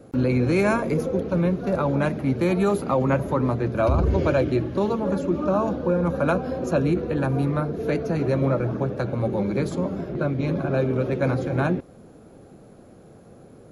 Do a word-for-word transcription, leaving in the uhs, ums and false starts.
La idea es justamente aunar criterios, aunar formas de trabajo para que todos los resultados puedan ojalá salir en las mismas fechas y demos una respuesta como Congreso también a la Biblioteca Nacional.